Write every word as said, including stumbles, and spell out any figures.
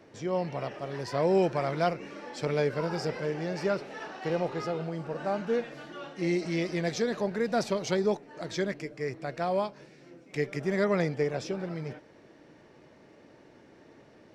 Para, para el desahogo, para hablar sobre las diferentes experiencias, creemos que es algo muy importante y, y, y en acciones concretas yo, yo hay dos acciones que, que destacaba que, que tienen que ver con la integración del ministerio.